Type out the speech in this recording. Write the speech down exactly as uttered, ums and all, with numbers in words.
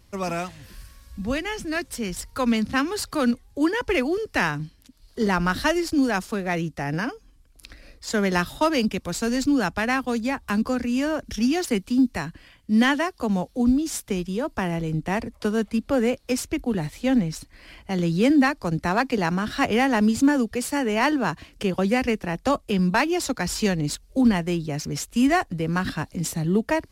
Bárbara. Buenas noches. Comenzamos con una pregunta. ¿La maja desnuda fue gaditana? Sobre la joven que posó desnuda para Goya han corrido ríos de tinta. Nada como un misterio para alentar todo tipo de especulaciones. La leyenda contaba que la maja era la misma duquesa de Alba que Goya retrató en varias ocasiones, una de ellas vestida de maja en Sanlúcar,